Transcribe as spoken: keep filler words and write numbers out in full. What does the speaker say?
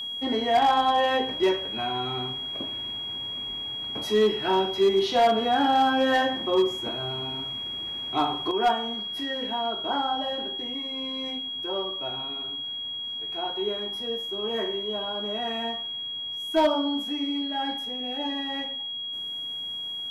你爱越南，只好只想你爱不散。啊，果然只好把那地都办。卡地眼只所人呀呢，送起来听呢。